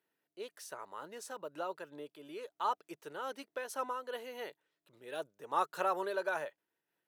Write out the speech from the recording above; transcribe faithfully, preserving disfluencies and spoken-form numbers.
एक सामान्य सा बदलाव करने के लिए आप इतना अधिक पैसा माँग रहे हैं कि मेरा दिमाग खराब होने लगा है।